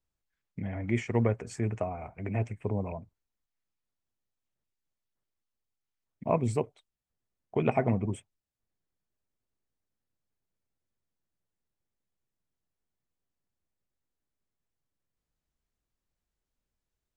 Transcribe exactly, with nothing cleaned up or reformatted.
ما يجيش ربع التأثير بتاع أجنحة الفورمولا واحد. اه بالظبط، كل حاجة مدروسة.